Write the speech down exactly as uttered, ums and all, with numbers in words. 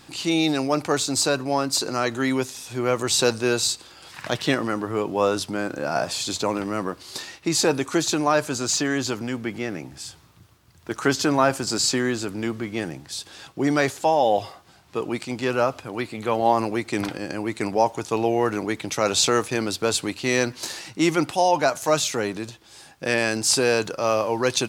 keen, and one person said once, and I agree with whoever said this, I can't remember who it was, man, I just don't remember. He said the Christian life is a series of new beginnings. The Christian life is a series of new beginnings. We may fall, but we can get up and we can go on and we can and we can walk with the Lord and we can try to serve Him as best we can. Even Paul got frustrated and said, uh, "O wretched